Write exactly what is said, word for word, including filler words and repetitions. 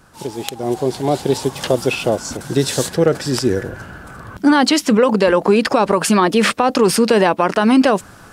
Prezenci, am consumat trei sute patruzeci și șase, deci factura pe zero. În acest bloc de locuit cu aproximativ patru sute de apartamente au